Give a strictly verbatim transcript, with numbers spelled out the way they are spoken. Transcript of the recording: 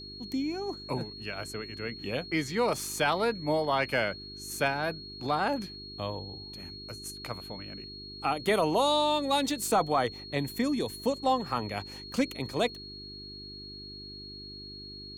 deal? Oh, yeah, I see what you're doing. Yeah? Is your salad more like a sad lad? Oh. Damn. Let's cover for me, Andy. Uh, get a long lunch at Subway and fill your foot-long hunger. Click and collect